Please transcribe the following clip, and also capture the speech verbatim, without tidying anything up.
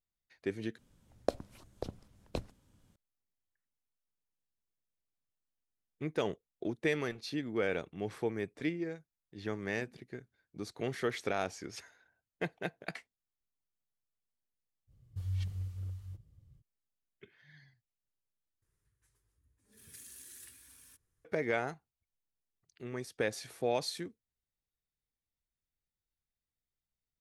Teve um dia que Então, o tema antigo era morfometria geométrica dos conchostráceos. Pegar uma espécie fóssil